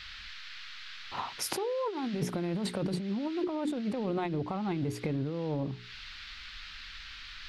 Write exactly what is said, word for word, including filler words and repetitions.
そうなんですかね。確か私、日本のカワウソ見たことないんでわからないんですけれど、